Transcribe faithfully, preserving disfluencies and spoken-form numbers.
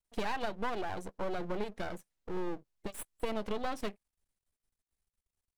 bloquear las bolas o las bolitas, o pues, en otros lados se